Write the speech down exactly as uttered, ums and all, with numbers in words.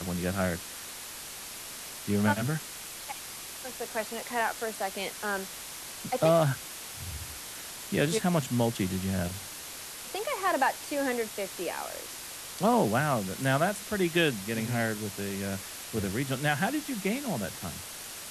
when you got hired? Do you remember? Um, what's the question? It cut out for a second. Um, I think uh, yeah, just how much mulchy did you have? I think I had about two hundred fifty hours. Oh, wow. Now, that's pretty good getting hired with a, uh, with a regional. Now, how did you gain all that time?